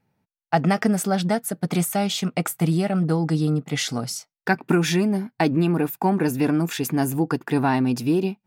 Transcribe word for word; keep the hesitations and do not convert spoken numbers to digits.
Однако наслаждаться потрясающим экстерьером долго ей не пришлось. Как пружина, одним рывком развернувшись на звук открываемой двери,